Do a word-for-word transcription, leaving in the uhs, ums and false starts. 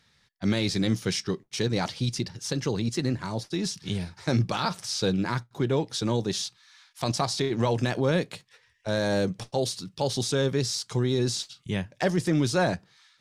amazing infrastructure. They had heated, central heating in houses, yeah, and baths and aqueducts and all this fantastic road network, uh, postal, postal service, couriers. Yeah. Everything was there.